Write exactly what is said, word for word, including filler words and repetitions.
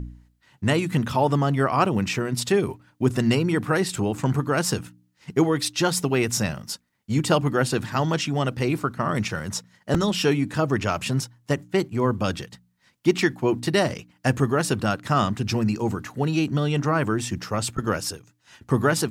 Now you can call them on your auto insurance too with the Name Your Price tool from Progressive. It works just the way it sounds. You tell Progressive how much you want to pay for car insurance, and they'll show you coverage options that fit your budget. Get your quote today at Progressive dot com to join the over twenty-eight million drivers who trust Progressive. Progressive